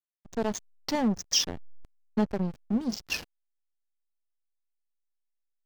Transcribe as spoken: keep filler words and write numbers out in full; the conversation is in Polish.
coraz częstsze, natomiast mistrz